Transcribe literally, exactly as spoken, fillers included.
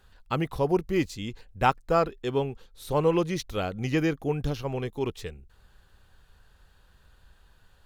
আমি খবর পেয়েছি ডাক্তার এবং সনোলজিস্টরা নিজেদের কোণঠাসা মনে করছেন